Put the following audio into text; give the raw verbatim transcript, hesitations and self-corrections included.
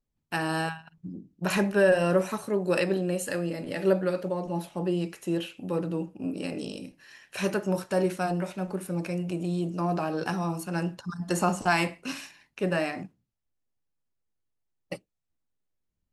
أه بحب اروح اخرج واقابل الناس قوي، يعني اغلب الوقت بقعد مع صحابي كتير برضو، يعني في حتت مختلفة، نروح ناكل في مكان جديد، نقعد على القهوة مثلا تمن تسع ساعات كده يعني.